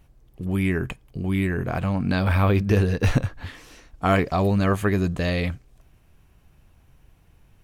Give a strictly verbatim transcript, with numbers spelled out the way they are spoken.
Weird, weird. I don't know how he did it. I, I will never forget the day